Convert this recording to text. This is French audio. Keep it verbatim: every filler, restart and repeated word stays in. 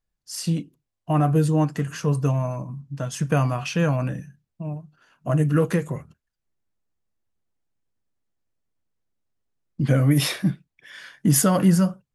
Si on a besoin de quelque chose dans, d'un supermarché, on est, on, on est bloqué, quoi. Ben oui, ils sont, ils ont,